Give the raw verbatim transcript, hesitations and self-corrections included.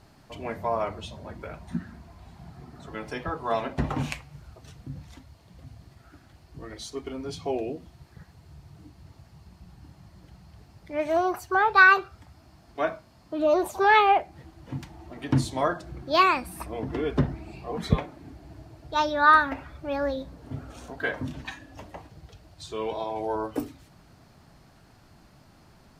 twenty-five or something like that. So we're going to take our grommet, we're going to slip it in this hole. You're getting smart, Dad. What? You're getting smart. I'm getting smart? Yes. Oh, good. I hope so. Yeah, you are, really. Okay. So our